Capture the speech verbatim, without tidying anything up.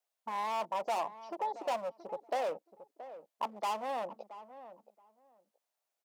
아, 맞아. 출근 시간을 찍을 때. 아, 나는